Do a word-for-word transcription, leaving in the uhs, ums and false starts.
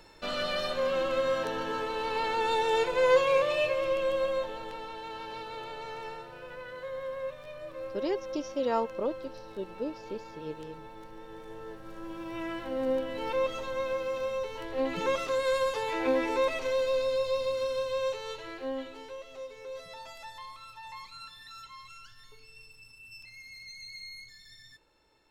Турецкий сериал «Против судьбы» все серии.